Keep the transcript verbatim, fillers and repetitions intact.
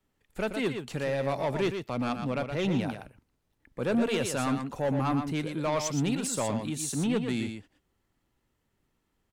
för att utkräva av ryttarna några pengar. På den resan kom han till Lars Nilsson i Smedby